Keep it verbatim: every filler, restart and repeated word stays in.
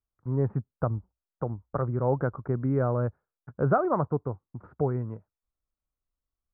nie si tam tom prvý rok, ako keby, ale zaujíma ma toto spojenie.